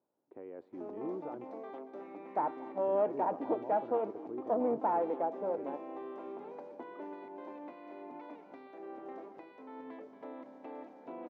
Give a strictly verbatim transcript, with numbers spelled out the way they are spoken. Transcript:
K S U News. I'm การ์ดเทิร์นการ์ดเทิร์นการ์ดเทิร์นต้องมีทรายในการ์ดเทิร์นนะ